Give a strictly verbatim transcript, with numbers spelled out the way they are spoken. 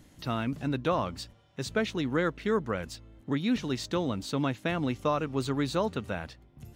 time, and the dogs, especially rare purebreds, were usually stolen, so my family thought it was a result of that.